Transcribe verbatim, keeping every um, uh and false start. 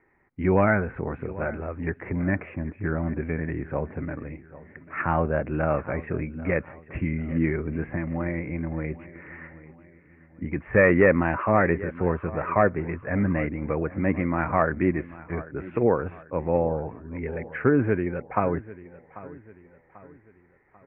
You are the source of that love. Your connection to your own divinity is ultimately how that love actually gets to you, in the same way in which you could say, yeah, my heart is the source of the heartbeat, it's emanating, but what's making my heart beat is, is the source of all the electricity that powers